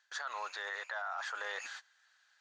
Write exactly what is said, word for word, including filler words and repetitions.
জানো যে এটা আসলে